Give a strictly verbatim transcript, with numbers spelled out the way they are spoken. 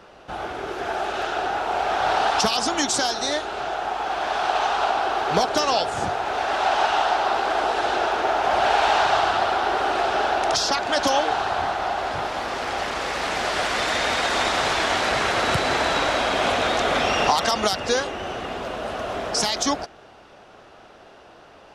Kazım yükseldi. Moktanov. Şakmetov. Hakan bıraktı. Selçuk.